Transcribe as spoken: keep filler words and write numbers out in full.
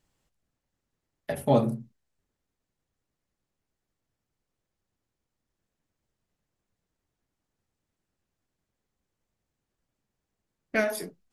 É foda. Cara,